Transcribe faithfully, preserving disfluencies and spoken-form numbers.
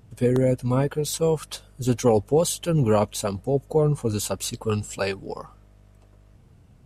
They were at Microsoft, the troll paused and grabbed some popcorn for the subsequent flavor.